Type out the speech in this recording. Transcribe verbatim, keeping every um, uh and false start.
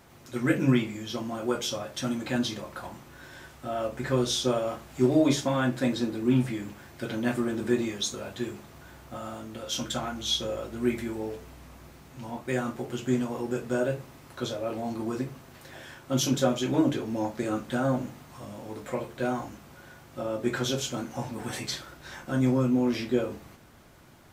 the written reviews on my website, tony mackenzie dot com, uh, because uh, you always find things in the review that are never in the videos that I do, and uh, sometimes uh, the review will mark the amp up as being a little bit better because I've had longer with it, and sometimes it won't. It will mark the amp down uh, or the product down uh, because I've spent longer with it, and you learn more as you go.